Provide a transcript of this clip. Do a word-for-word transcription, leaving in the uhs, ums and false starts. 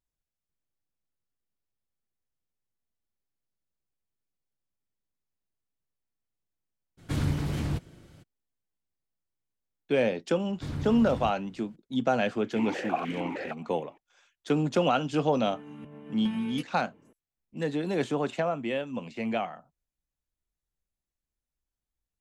对，蒸蒸的话，你就一般来说蒸个十几分钟肯定够了。蒸蒸完了之后呢，你你一看，那就那个时候千万别猛掀盖儿。